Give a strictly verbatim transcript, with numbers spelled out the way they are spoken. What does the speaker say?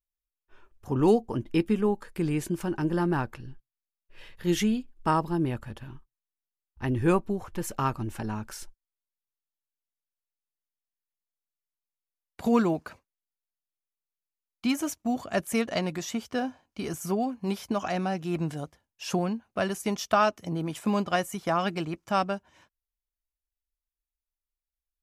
Prolog und Epilog gelesen von Angela Merkel. Regie Barbara Meerkötter. Ein Hörbuch des Argon Verlags. Prolog. Dieses Buch erzählt eine Geschichte, die es so nicht noch einmal geben wird. Schon, weil es den Staat, in dem ich fünfunddreißig Jahre gelebt habe,